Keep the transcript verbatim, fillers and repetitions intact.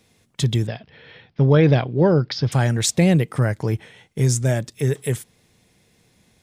to do that. The way that works, if I understand it correctly, is that if